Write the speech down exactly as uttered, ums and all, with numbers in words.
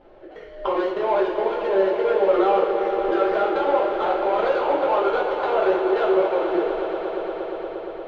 Cometemos el curso que le decía el gobernador. Lo alcanzamos a correr justo cuando ya estaba respirando, porque